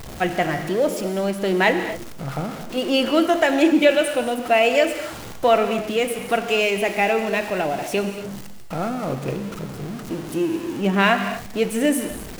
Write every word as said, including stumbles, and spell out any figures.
alternativo, si no estoy mal. Ajá. Y, y justo también yo los conozco a ellos por B T S, porque sacaron una colaboración. Ah, ok. okay. Y, y, ajá. Y entonces